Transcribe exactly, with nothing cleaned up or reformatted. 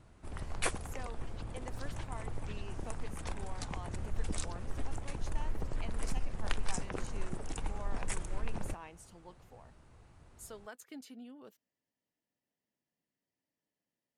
So, in the first part, we focused more on the different forms of S O H theft, and in the second part, we got into more of the warning signs to look for. So let's continue with